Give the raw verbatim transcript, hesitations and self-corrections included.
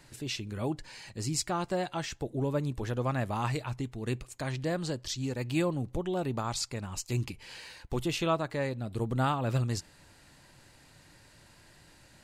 Fishing Road získáte až po ulovení požadované váhy a typu ryb v každém ze tří regionů podle rybářské nástěnky. Potěšila také jedna drobná, ale velmi